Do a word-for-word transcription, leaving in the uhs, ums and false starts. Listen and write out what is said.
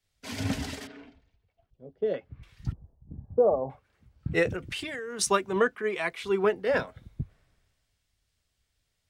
Okay, so it appears like the mercury actually went down.